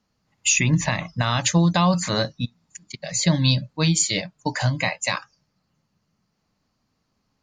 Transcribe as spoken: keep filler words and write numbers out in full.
荀采拿出刀子，以自己的性命威胁不肯改嫁。